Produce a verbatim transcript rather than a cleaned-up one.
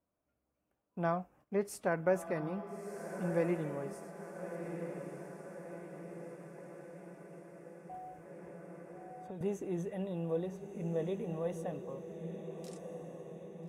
Now let's start by scanning invalid invoice. So this is an invalid invoice sample.